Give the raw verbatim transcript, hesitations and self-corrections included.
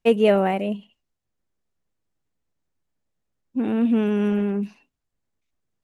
रहेगी हमारी। हम्म हम्म।